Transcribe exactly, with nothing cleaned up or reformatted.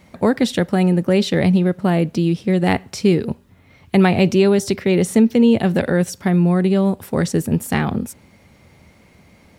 orchestra playing in the glacier, and he replied, "Do you hear that too?" And my idea was to create a symphony of the Earth's primordial forces and sounds.